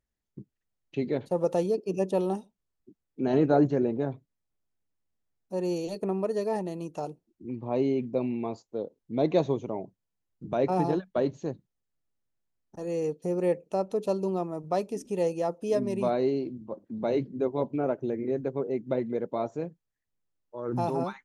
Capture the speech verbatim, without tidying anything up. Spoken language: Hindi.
ठीक है। सर बताइए किधर चलना है। नैनीताल चलें क्या? अरे एक नंबर जगह है नैनीताल। भाई एकदम मस्त। मैं क्या सोच रहा हूँ, बाइक हाँ से चले, हाँ। बाइक से। अरे फेवरेट, तब तो चल दूंगा मैं। बाइक किसकी रहेगी, आपकी या मेरी। बाइक बाइक देखो अपना रख लेंगे, देखो एक बाइक मेरे पास है और हाँ दो हाँ। बाइक